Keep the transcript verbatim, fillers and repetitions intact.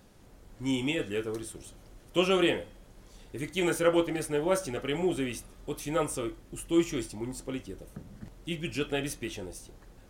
не имея для этого ресурсов. В то же время эффективность работы местной власти напрямую зависит от финансовой устойчивости муниципалитетов, их бюджетной обеспеченности,